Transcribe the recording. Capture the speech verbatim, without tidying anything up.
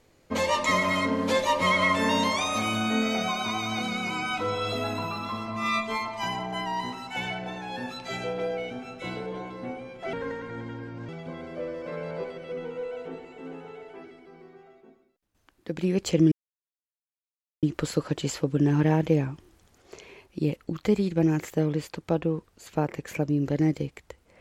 Dobrý večer, milí posluchači Svobodného rádia. Je úterý dvanáctého listopadu, svátek slaví Benedikt.